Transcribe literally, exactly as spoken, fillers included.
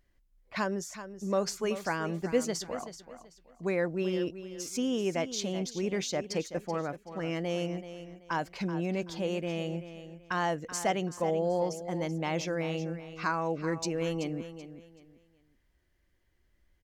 comes, comes mostly, mostly from the from business, the world, business world, where we, where we see that change that leadership, leadership takes the form of planning, planning of communicating, of, communicating, of setting of goals, goals and then measuring, and measuring how, how we're doing, we're doing in, in